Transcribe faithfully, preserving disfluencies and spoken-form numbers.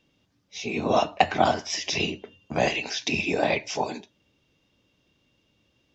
She walked across the street wearing stereo headphones.